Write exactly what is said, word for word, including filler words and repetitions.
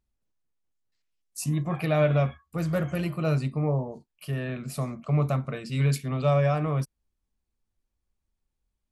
Sí, porque la verdad, pues ver películas así como que son como tan predecibles que uno sabe, ah, no,